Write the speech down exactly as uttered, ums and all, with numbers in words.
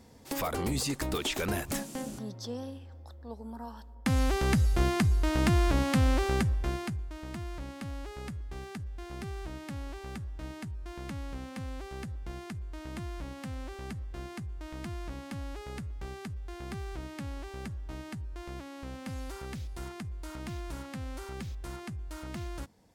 фармьюзик точка нет. диджей Кутлугмурод.